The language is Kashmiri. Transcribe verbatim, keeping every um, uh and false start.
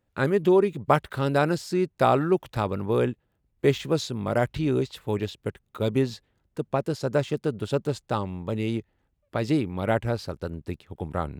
امہِ دورٕکۍ بٹ خاندانس سۭتۍ تعلُق تھاون وٲلۍ پیشوس مراٹھا ٲسۍ فوجس پٮ۪ٹھ قٲبض تہٕ پتہٕ سداہ شیتھ دُستتھَ تام بنییہِ پزے مراٹھا سلطنتٕکۍ حکمران۔